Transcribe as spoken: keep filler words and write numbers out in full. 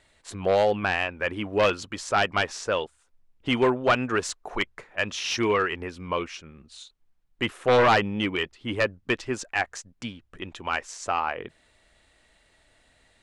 Small man that he was beside myself, he were wondrous quick and sure in his motions. Before I knew it, he had bit his axe deep into my side.